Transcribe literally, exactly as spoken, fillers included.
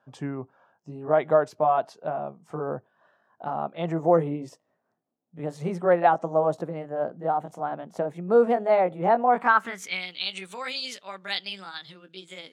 to the right guard spot uh, for um, Andrew Voorhees, because he's graded out the lowest of any of the, the offensive linemen. So if you move him there, do you have more confidence in Andrew Voorhees or Brett Nealon, who would be the